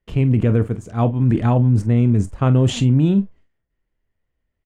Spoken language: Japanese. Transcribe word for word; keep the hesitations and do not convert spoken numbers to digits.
came together for this album. The album's name is Tanoshimi.